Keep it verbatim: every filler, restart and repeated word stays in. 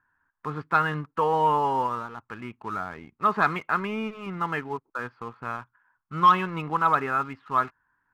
pues están en toda la película y no sé, a mí a mí no me gusta eso, o sea, no hay un- ninguna variedad visual